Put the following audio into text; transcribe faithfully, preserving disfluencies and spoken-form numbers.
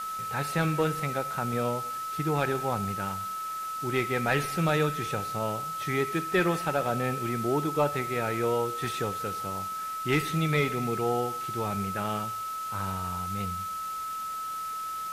다시 한번 생각하며 기도하려고 합니다. 우리에게 말씀하여 주셔서 주의 뜻대로 살아가는 우리 모두가 되게 하여 주시옵소서. 예수님의 이름으로 기도합니다. 아멘.